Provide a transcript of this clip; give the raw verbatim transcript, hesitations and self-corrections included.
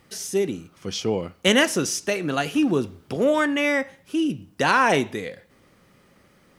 city. For sure. And that's a statement. Like, he was born there. He died there.